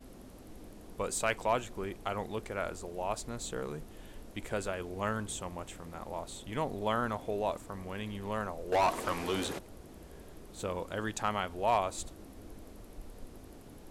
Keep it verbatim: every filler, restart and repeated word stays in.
But psychologically, I don't look at it as a loss necessarily, because I learned so much from that loss. You don't learn a whole lot from winning, you learn a lot from losing. So every time I've lost,